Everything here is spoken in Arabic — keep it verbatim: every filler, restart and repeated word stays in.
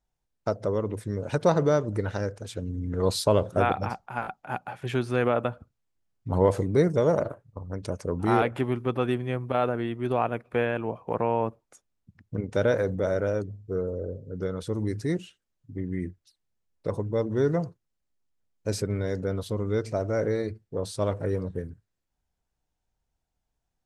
حتى برضه في حتى واحد بقى بالجناحات عشان يوصلك عادي لا، بس. ه- ه- ه- هفشه ازاي بقى ده؟ ما هو في البيضة بقى، ما هو انت هتربيه. هجيب البيضة دي منين بقى؟ ده بيبيضوا على جبال وحوارات. انت راقب بقى، راقب آه، ديناصور بيطير بيبيض، تاخد بقى البيضة، بحيث ان الديناصور اللي يطلع ده ايه يوصلك اي مكان.